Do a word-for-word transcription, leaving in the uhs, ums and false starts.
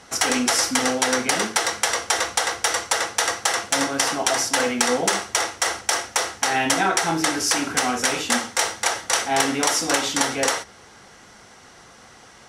It's getting smaller again, almost not oscillating at all. And now it comes into synchronization, and the oscillation will get